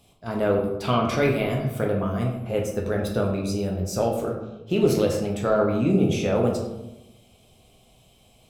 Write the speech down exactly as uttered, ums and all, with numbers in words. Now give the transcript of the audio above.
I know Tom Trahan, a friend of mine, heads the Brimstone Museum in Sulphur. He was listening to our reunion show and